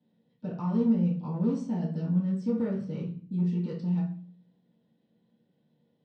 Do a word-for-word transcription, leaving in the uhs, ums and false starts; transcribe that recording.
But Ollie Mae always said that when it's your birthday, you should get to have